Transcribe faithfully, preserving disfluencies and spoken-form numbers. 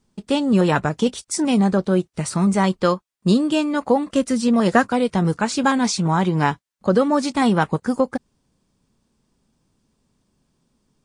天女や化け狐などといった存在と人間の根血児も描かれた昔話もあるが、子供自体はごくごく